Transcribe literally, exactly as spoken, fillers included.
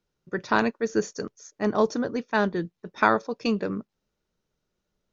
Brittonic resistance and ultimately founded the powerful kingdom